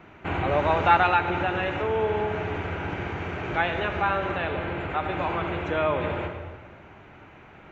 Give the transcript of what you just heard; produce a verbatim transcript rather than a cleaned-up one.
Kalau ke utara lagi sana itu kayaknya pantai loh, tapi kok masih jauh ya.